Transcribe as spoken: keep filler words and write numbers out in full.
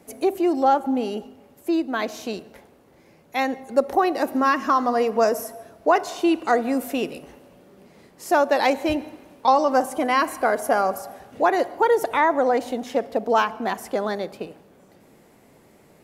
If you love me, feed my sheep. And the point of my homily was, what sheep are you feeding? So that I think all of us can ask ourselves, what is, what is our relationship to black masculinity?